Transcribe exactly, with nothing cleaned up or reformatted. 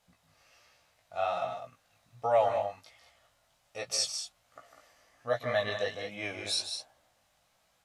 um, brome, it's recommended that you use